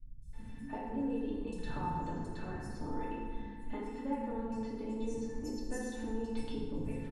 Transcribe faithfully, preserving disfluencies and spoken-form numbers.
I've nearly nicked half a dozen times already, and if they're going into danger, it's best for me to keep away from